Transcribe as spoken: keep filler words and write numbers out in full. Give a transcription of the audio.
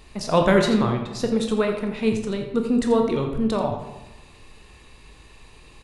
Yes, I'll bear it in mind, said Mister Wakeham hastily, looking toward the open door.